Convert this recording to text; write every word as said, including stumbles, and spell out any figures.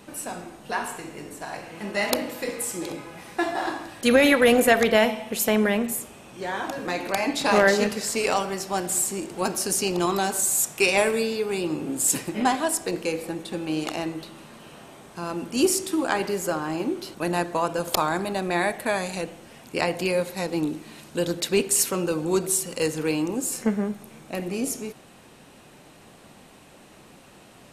Put some plastic inside, and then it fits me. Do you wear your rings every day? Your same rings? Yeah, my grandchild, she to see, always wants, see, wants to see Nonna's scary rings. My husband gave them to me, and um, these two I designed. When I bought the farm in America, I had the idea of having little twigs from the woods as rings. Mm-hmm. And these we